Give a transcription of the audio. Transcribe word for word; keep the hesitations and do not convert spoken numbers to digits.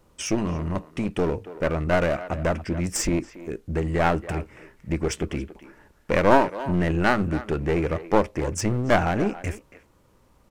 Nessuno non ho titolo per andare a, a dar giudizi eh, degli altri di questo tipo, però nell'ambito dei rapporti aziendali è